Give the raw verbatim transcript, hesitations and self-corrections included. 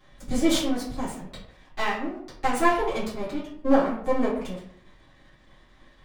The position was pleasant, and, as I had intimated, more than lucrative.